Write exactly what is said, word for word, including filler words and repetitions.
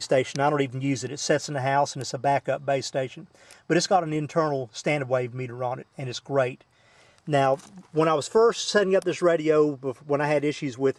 station. I don't even use it. It sits in the house and it's a backup base station. But it's got an internal standard wave meter on it, and it's great. Now, when I was first setting up this radio, when I had issues with